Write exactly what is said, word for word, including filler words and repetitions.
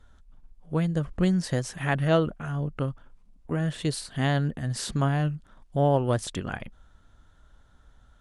When the princess had held out a gracious hand and smiled, all was delight.